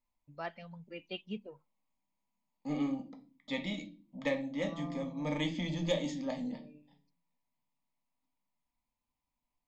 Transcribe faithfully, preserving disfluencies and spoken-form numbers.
debat yang mengkritik gitu. Mm-mm. Jadi dan dia oh. juga mereview juga istilahnya.